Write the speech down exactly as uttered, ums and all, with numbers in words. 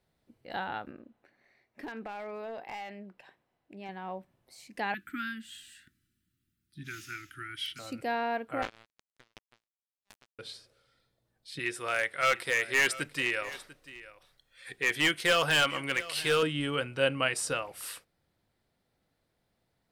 um, Kanbaru, and, you know, she got a crush. She does have a crush. She got a crush. She's like, okay, here's the deal. Here's the deal. If you kill him, I'm going to kill you and then myself.